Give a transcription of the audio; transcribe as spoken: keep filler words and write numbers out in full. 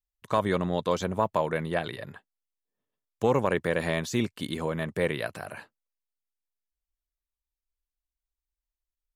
kavionmuotoisen vapauden jäljen. Porvariperheen silkki-ihoinen perjätär.